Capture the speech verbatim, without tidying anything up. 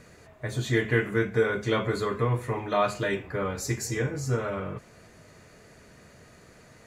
associated with the Club Risotto from last like uh, six years. Uh,